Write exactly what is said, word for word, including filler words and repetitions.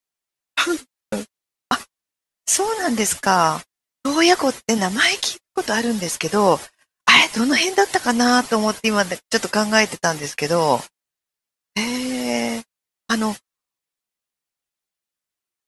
あ、そうなんですか。洞爺湖って名前聞いたことあるんですけど、あれ、どの辺だったかなと思って今ねちょっと考えてたんですけど、ええ、あの、